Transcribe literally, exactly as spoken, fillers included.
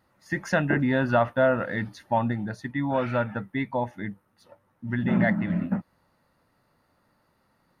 six hundred years after its founding, the city was at the peak of its building activity.